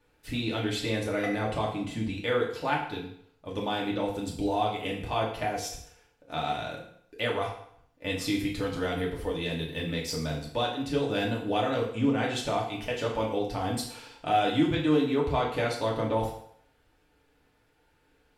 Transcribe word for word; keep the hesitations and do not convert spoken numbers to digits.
if he understands that I am now talking to the Eric Clapton of the Miami Dolphins blog and podcast uh, era, and see if he turns around here before the end and, and makes amends. But until then, why don't you and I just talk and catch up on old times? Uh, you've been doing your podcast, Locked On Dolphins.